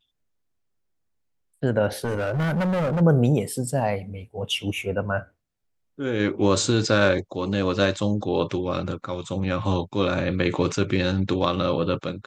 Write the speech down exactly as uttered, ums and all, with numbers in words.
是的，是的。那那么那么你也是在美国求学的吗？对，我是在国内，我在中国读完的高中，然后过来美国这边读完了我的本科。